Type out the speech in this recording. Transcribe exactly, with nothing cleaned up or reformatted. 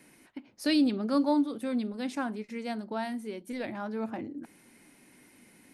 哎，所以你们跟工作，就是你们跟上级之间的关系，基本上就是很